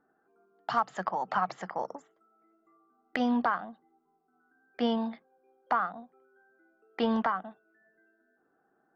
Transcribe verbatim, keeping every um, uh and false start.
popsicle, popsicles. 冰棒，冰棒，冰棒。